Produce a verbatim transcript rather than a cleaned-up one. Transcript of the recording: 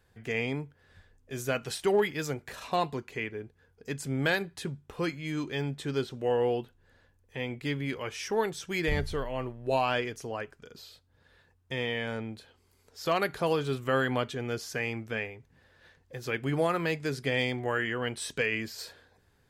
game is that the story isn't complicated. It's meant to put you into this world and give you a short and sweet answer on why it's like this. And Sonic Colors is very much in this same vein. It's like, we want to make this game where you're in space,